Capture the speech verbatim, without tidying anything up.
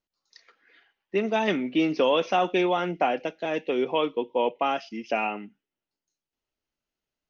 點解唔見咗筲箕灣大德街對開嗰個巴士站